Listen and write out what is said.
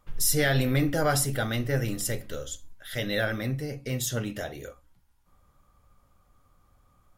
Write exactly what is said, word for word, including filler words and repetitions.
Se alimenta básicamente de insectos, generalmente en solitario.